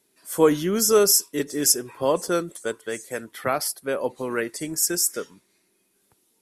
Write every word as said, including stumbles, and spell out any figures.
For users it is important that they can trust their operating system.